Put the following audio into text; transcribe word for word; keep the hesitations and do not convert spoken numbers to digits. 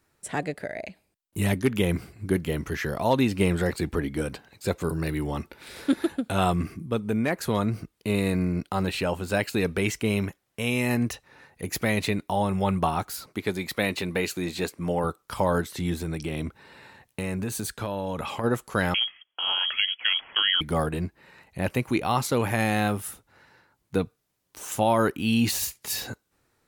Hagakure. Yeah, good game. Good game for sure. All these games are actually pretty good, except for maybe one. um, but the next one in on the shelf is actually a base game and expansion all in one box, because the expansion basically is just more cards to use in the game. And this is called Heart of Crown Garden. And I think we also have the Far East